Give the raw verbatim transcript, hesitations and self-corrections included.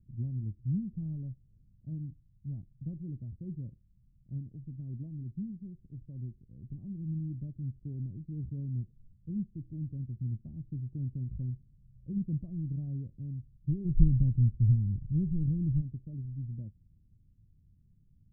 het landelijk nieuws halen. En ja, dat wil ik eigenlijk ook wel. En of het nou het landelijk nieuws is, of dat ik op een andere manier backlinks score, maar ik wil gewoon met één stuk content of met een paar stukken content gewoon één campagne draaien en heel veel backlinks verzamelen. Heel veel relevante kwalitatieve backlinks.